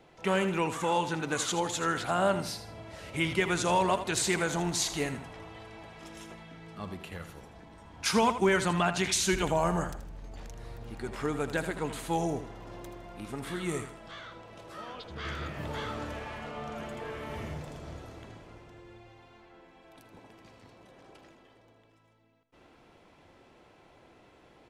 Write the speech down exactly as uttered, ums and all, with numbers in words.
Scoundrel falls into the sorcerer's hands. He'll give us all up to save his own skin. I'll be careful. Trott wears a magic suit of armor. He could prove a difficult foe, even for you.